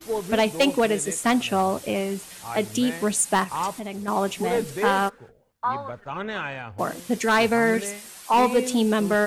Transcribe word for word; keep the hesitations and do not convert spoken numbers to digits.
But I think what is essential is a deep respect and acknowledgement of all for the drivers, all the team members.